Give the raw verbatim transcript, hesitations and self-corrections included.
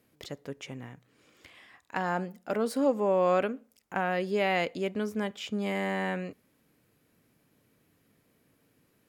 přetočené. Um, rozhovor uh, je jednoznačně